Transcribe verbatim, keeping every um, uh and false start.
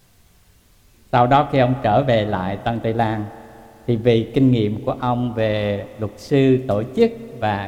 Sau đó khi ông trở về lại Tân Tây Lan, thì vì kinh nghiệm của ông về luật sư, tổ chức và